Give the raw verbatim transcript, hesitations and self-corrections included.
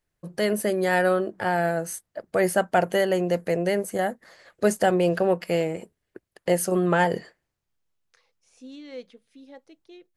te enseñaron a, s- por esa parte de la independencia, pues también como que es un mal. Sí, de hecho, fíjate que